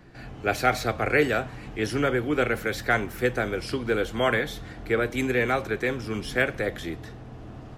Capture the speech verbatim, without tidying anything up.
La sarsaparrella és una beguda refrescant feta amb el suc de les móres que va tindre en altre temps un cert èxit.